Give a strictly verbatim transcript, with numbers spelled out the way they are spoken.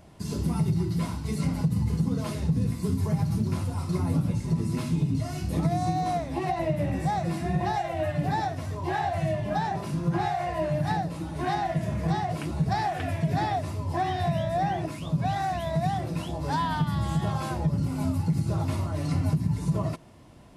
The problem with that is you put all that this with rap to a stop like this is the key. Hey, hey, hey, hey, hey, hey,